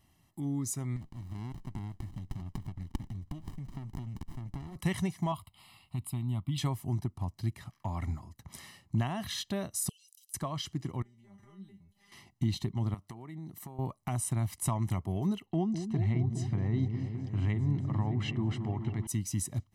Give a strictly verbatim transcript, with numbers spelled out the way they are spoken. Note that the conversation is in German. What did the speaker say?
aus ähm, Technik gemacht, hat Svenja Bischoff und der Patrick Arnold. Nächsten Sonntag zu Gast bei der Olivia Rölling ist die Moderatorin von S R F Sandra Bohner und der Heinz Frey, Rennrollstuhlsportler bzw.